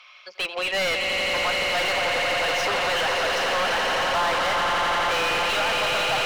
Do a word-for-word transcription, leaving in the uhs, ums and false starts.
Sí, muy de como el baile, como el súper, las personas, el baile. Eh, y vas a encontrar